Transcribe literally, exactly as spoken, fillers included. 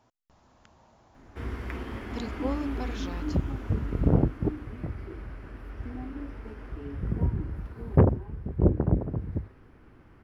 Приколы поржать.